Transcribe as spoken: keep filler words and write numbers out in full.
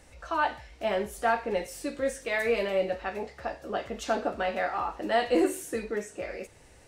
caught and stuck, and it's super scary, and I end up having to cut like a chunk of my hair off, and that is super scary.